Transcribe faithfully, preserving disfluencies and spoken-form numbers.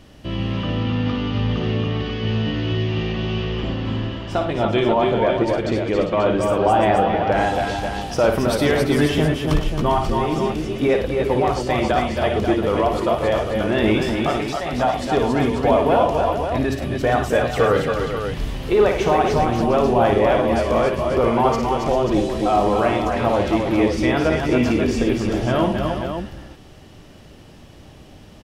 Something I do like about this particular boat is the layout of the bat. So from a steering position, nice and easy. Yet if I want to stand up and take a bit of the rough stuff out from the knees, I can stand up still really quite well and just bounce that through. Electronics is well laid out on this boat. We've got a nice quality uh, Lowrance colour G P S sounder, easy to see from the helm.